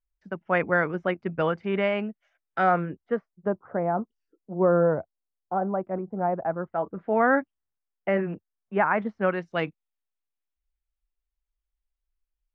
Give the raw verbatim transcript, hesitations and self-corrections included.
to the point where it was like debilitating. Um, just the cramps were unlike anything I've ever felt before. And yeah, I just noticed like